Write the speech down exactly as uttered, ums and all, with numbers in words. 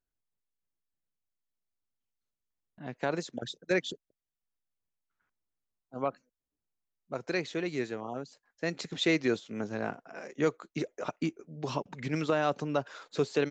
Ha, kardeşim bak direkt şu- bak Bak direkt şöyle gireceğim abi. Sen çıkıp şey diyorsun mesela. e, Yok i- i- bu ha- günümüz hayatında sosyal